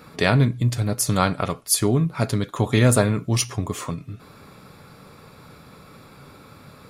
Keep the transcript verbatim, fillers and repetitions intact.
Die modernen internationalen Adoption hatte mit Korea seinen Ursprung gefunden.